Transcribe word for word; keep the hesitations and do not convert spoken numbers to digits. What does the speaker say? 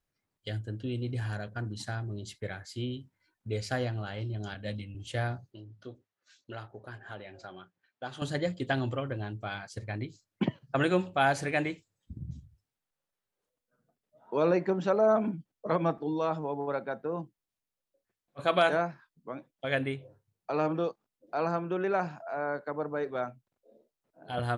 yang tentu ini diharapkan bisa menginspirasi desa yang lain yang ada di Indonesia untuk melakukan hal yang sama. Langsung saja kita ngobrol dengan Pak Srikandi. Assalamualaikum Pak Srikandi. Waalaikumsalam warahmatullahi wabarakatuh. Apa kabar ya, Bang Pak Kandi? Alhamdulillah, alhamdulillah uh, kabar baik Bang. Alhamdulillah.